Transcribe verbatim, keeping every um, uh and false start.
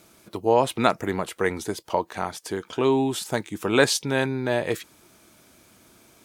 The Wasp, and that pretty much brings this podcast to a close. Thank you for listening. Uh, if